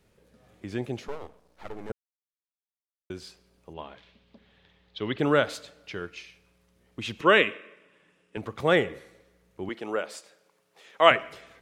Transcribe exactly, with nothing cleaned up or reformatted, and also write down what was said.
He's in control. How do we know He is alive? So we can rest, church. We should pray and proclaim, but we can rest. All right.